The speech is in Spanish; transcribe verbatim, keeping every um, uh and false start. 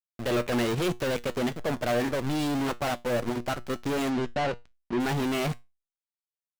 de lo que me dijiste, de que tienes que comprar el dominio para poder montar tu tienda y tal. Me imaginé